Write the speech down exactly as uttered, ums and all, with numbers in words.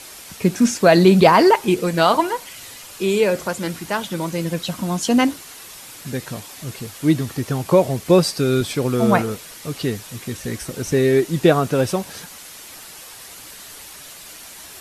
que tout soit légal et aux normes. Et euh, trois semaines plus tard, je demandais une rupture conventionnelle. D'accord, ok. Oui, donc tu étais encore en poste euh, sur le... Ouais. Ok, ok, c'est, extra... c'est hyper intéressant.